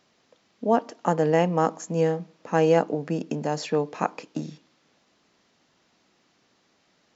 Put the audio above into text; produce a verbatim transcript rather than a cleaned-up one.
what are the landmarks near Paya Ubi Industrial Park E